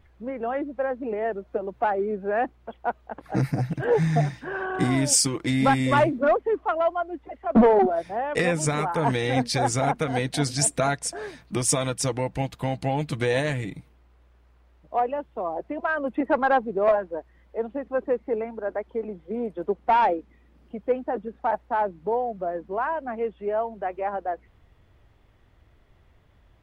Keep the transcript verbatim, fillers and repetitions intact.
milhões de brasileiros pelo país, né? Isso, e... Mas, mas não sem falar uma notícia boa, né? Vamos exatamente, lá. exatamente, os destaques do sauna de sabor ponto com ponto b r. Olha só, tem uma notícia maravilhosa. Eu não sei se você se lembra daquele vídeo do pai que tenta disfarçar as bombas lá na região da Guerra das